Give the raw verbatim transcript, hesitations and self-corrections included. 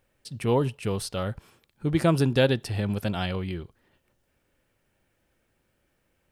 George Joestar, who becomes indebted to him with an I O U.